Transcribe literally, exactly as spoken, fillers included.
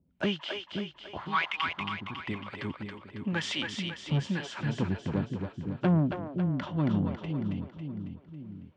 ꯑꯩꯒꯤ ꯈ꯭ꯋꯥꯏꯗꯒꯤ ꯄꯥꯝꯕ ꯇꯤꯝ ꯑꯗꯨ ꯉꯁꯤ ꯉꯁꯤꯅ ꯁꯥꯟꯅꯗꯕ ꯑꯩ ꯊꯋꯥꯏ ꯅꯨꯡꯉꯥꯏꯇꯦ꯫